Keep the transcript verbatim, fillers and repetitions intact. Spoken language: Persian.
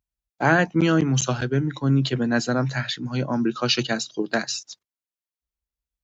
بعد میای مصاحبه میکنی که به نظرم تحریمهای آمریکا شکست خورده است.